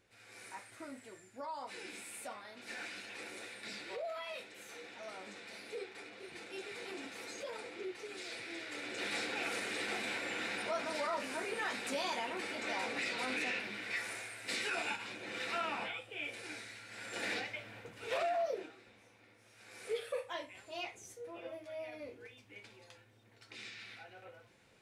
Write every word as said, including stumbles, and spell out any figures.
I proved you wrong, son. What? Hello. What in the world? How are you not dead? I don't get that. One second. I can't split it.